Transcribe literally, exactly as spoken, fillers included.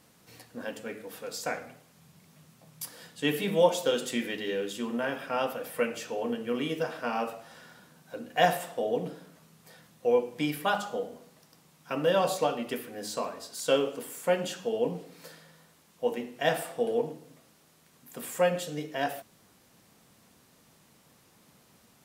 and how to make your first sound. So if you've watched those two videos, you'll now have a French horn, and you'll either have an F horn or a B flat horn, and they are slightly different in size. So the French horn, or the F horn, the French and the F